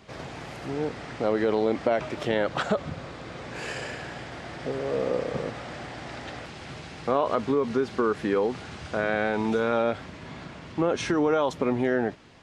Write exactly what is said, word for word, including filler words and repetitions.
Yeah, now we gotta limp back to camp. uh, well, I blew up this burr field, and uh, I'm not sure what else, but I'm hearing a